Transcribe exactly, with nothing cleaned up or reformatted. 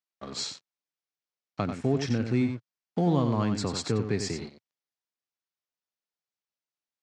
Unfortunately, all our lines are still busy.